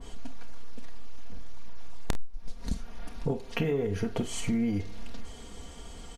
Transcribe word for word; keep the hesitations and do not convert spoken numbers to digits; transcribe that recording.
Ok, je te suis.